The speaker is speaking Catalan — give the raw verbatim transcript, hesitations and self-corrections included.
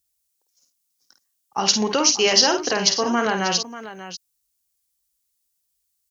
Els motors dièsel transformen l'energia